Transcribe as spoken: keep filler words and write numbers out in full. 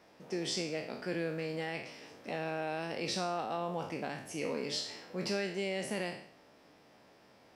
lehetőségek, a körülmények és a, a motiváció is. Úgyhogy szeret